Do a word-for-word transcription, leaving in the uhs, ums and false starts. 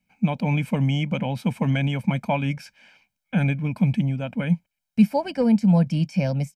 not only for me, but also for many of my colleagues, and it will continue that way. Before we go into more detail, Mister